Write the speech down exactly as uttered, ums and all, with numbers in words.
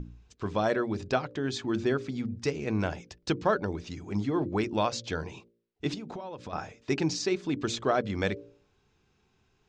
Provider with doctors who are there for you day and night to partner with you in your weight loss journey. If you qualify, they can safely prescribe you medication.